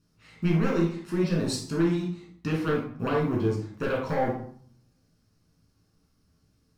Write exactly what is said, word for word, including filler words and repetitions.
I mean, really, Phrygian is three different languages that are called